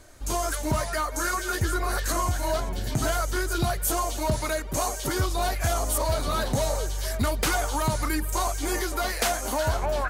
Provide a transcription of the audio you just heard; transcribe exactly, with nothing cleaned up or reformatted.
Boys, boy, got real niggas in my convoy. Now busy like tomboy, but they pop pills like Altoids. Like whoa, no black robbery, fuck niggas, they act hard.